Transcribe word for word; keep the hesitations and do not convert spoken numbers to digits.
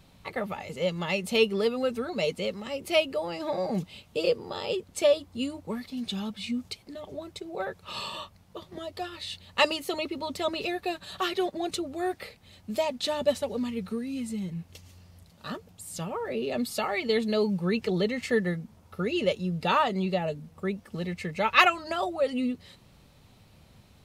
sacrifice. It might take living with roommates. It might take going home. It might take you working jobs you did not want to work. Oh my gosh. I mean, so many people tell me, Erica, I don't want to work that job. That's not what my degree is in. I'm sorry. I'm sorry there's no Greek literature degree that you got and you got a Greek literature job. I don't know where you...